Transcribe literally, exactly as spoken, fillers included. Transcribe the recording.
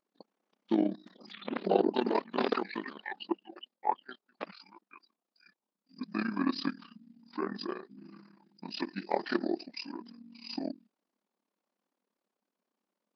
तो और अगर लाने का क्या ऑप्शन है अक्सर तो आगे इशू लग गया जितने भी मेरे सिख फ्रेंड्स हैं उन सबकी आंखें बहुत खूबसूरत हैं सो